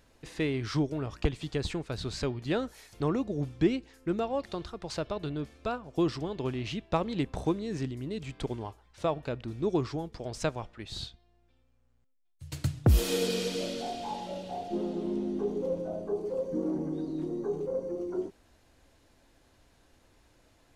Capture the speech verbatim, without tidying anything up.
Faits joueront leur qualification face aux Saoudiens. Dans le groupe B, le Maroc tentera pour sa part de ne pas rejoindre l'Égypte parmi les premiers éliminés du tournoi. Farouk Abdou nous rejoint pour en savoir plus.